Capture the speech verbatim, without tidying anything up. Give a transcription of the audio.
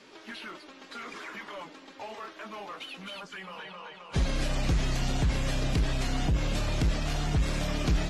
You shoot, two, you go, over and over, never say no.